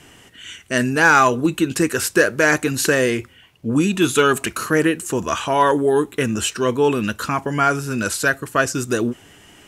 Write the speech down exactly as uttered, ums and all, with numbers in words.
And now we can take a step back and say, we deserve the credit for the hard work and the struggle and the compromises and the sacrifices that